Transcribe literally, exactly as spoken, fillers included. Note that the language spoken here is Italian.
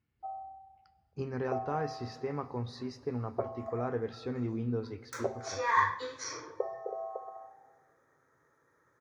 In realtà il sistema consiste in una particolare versione di Windows X P Protector.